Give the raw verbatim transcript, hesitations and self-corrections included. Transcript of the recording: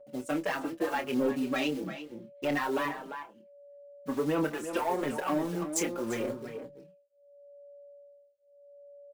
And sometimes we feel like it may be raining in our life. But remember, the storm is only temporary.